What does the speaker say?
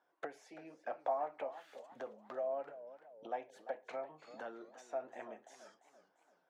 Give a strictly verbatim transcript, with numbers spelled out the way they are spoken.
perceive a part of the broad light spectrum the sun emits.